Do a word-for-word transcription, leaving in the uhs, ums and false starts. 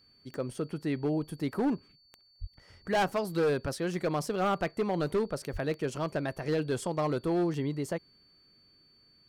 Et comme ça, tout est beau, tout est cool. Puis là, à force de... Parce que là, j'ai commencé vraiment à pacter mon auto parce qu'il fallait que je rentre le matériel de son dans l'auto. J'ai mis des sacs